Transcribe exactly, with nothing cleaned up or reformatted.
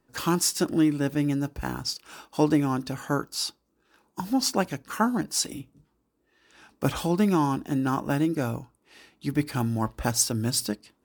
constantly living in the past, holding on to hurts, almost like a currency. But holding on and not letting go, you become more pessimistic